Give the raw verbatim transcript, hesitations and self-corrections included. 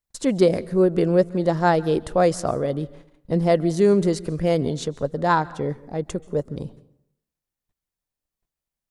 Mister Dick, who had been with me to Highgate twice already, and had resumed his companionship with the doctor, I took with me.